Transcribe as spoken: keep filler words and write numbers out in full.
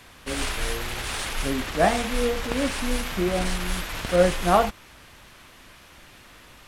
The graduate is you can first not